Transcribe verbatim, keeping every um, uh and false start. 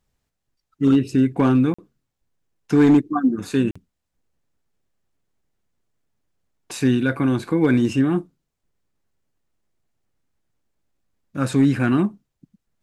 Sí, sí, ¿cuándo? Tú dime cuándo, sí. Sí, la conozco, buenísima. A su hija, ¿no?